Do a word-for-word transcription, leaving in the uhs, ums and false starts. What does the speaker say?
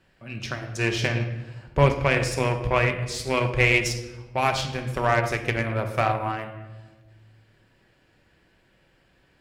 in transition. Both play a slow play, slow pace. Washington thrives at getting to the foul line.